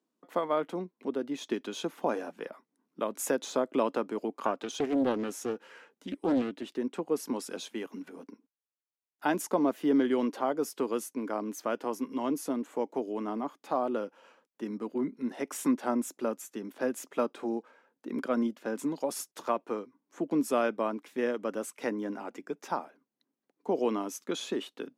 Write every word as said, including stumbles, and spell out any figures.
Verwaltung oder die städtische Feuerwehr. Laut Setschak lauter bürokratische Hindernisse, die unnötig den Tourismus erschweren würden. eins Komma vier Millionen Tagestouristen gaben zweitausendneunzehn vor Corona nach Thale, dem berühmten Hexentanzplatz, dem Felsplateau, dem Granitfelsen Rosttrappe, fuhren Seilbahn quer über das canyonartige Tal. Corona ist Geschichte.